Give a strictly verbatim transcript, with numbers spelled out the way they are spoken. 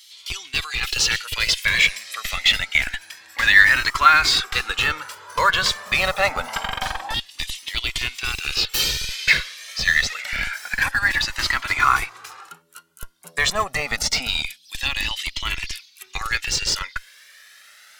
You'll never have to sacrifice fashion for function again. Whether you're headed to class, hitting the gym, or just being a penguin. With nearly ten tatas. Seriously, are the copywriters at this company high? There's no David's tea without a healthy planet. Our emphasis on